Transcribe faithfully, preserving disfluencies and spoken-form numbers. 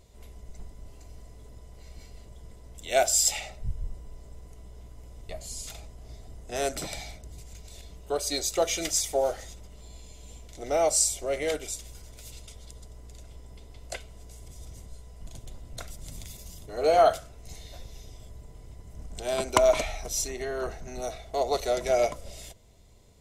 Yes. Yes. And, of course, the instructions for the mouse right here. Just there they are. And, uh, let's see here. Oh, look, I got a